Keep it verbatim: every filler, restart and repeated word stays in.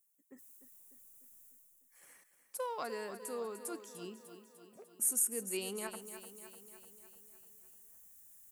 Tô, olha, tô, tô aqui, sossegadinha.